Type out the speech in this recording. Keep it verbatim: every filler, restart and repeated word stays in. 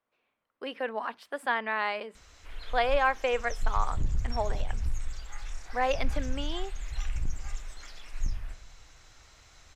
We could watch the sunrise, play our favorite song, and hold hands, right? And to me,